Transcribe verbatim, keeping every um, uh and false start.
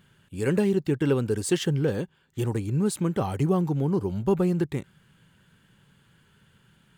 இரண்டாயிரத்து எட்டுல வந்த ரிசெஷன்ல என்னோட இன்வெஸ்ட்மெண்ட் அடிவாங்குமோன்னு ரொம்ப பயந்துட்டேன்.